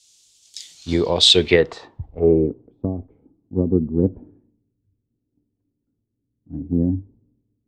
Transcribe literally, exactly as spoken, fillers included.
You also get a soft rubber grip right here.